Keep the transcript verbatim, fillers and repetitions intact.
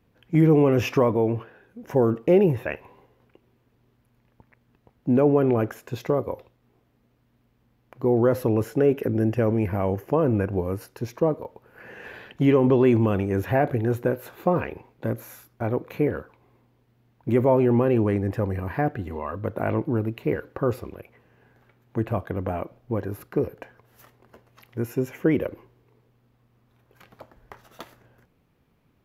You don't want to struggle for anything. No one likes to struggle. Go wrestle a snake and then tell me how fun that was to struggle. You don't believe money is happiness. That's fine. That's, I don't care. Give all your money away and then tell me how happy you are, but I don't really care personally. We're talking about what is good. This is freedom.